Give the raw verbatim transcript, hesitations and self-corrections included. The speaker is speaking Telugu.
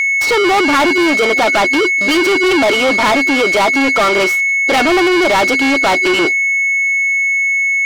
రాష్ట్రంలో భారతీయ జనతా పార్టీ, బీజేపీ మరియు భారతీయ జాతీయ కాంగ్రెస్ ప్రబలమైన రాజకీయ పార్టీలు.